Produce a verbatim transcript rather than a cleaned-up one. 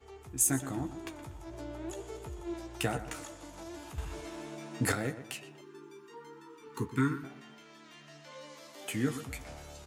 cinquante, quatre, grec, copain, turc,